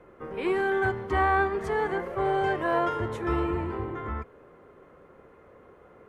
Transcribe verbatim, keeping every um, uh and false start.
You look down to the foot of the tree.